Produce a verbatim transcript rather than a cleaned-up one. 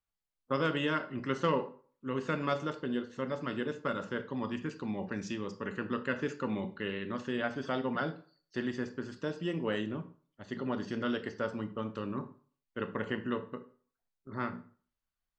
Todavía, incluso lo usan más las personas mayores para hacer, como dices, como ofensivos. Por ejemplo, que haces como que, no sé, haces algo mal, si le dices, pues estás bien, güey, ¿no? Así como diciéndole que estás muy tonto, ¿no? Pero, por ejemplo, p- ajá,